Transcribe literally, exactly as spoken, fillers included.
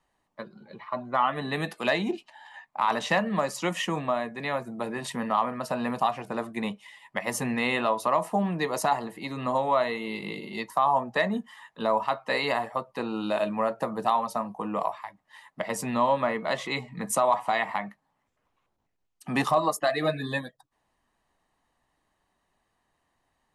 ال- الحد ده عامل ليميت قليل علشان ما يصرفش وما الدنيا ما تتبهدلش منه، عامل مثلا ليميت عشرة آلاف جنيه، بحيث ان ايه لو صرفهم دي يبقى سهل في ايده ان هو ي- يدفعهم تاني، لو حتى ايه هيحط ال- المرتب بتاعه مثلا كله او حاجة، بحيث ان هو ما يبقاش ايه متسوح في اي حاجة. بيخلص تقريبا الليميت.